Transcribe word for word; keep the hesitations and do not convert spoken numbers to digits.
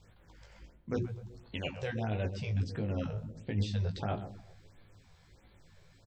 But, you know, they're not a team that's going to finish in the top